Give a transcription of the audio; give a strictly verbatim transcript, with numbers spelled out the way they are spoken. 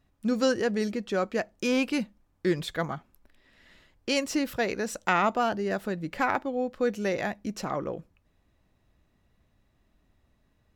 Nu ved jeg, hvilket job jeg ikke ønsker mig. Indtil i fredags arbejdede jeg for et vikarbureau på et lager i Taulov.